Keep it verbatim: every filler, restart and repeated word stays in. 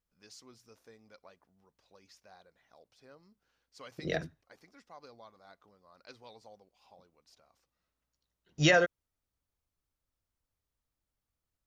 this was the thing that like replaced that and helped him. So I think yeah. I think there's probably a lot of that going on, as well as all the Hollywood stuff. Yeah.